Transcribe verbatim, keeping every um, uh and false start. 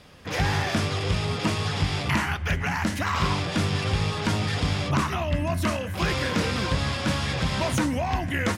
I know what's so freaking, but you won't give